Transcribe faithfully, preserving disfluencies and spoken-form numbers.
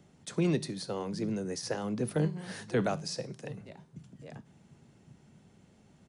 between the two songs, even though they sound different, mm-hmm. they're about the same thing. Yeah, yeah.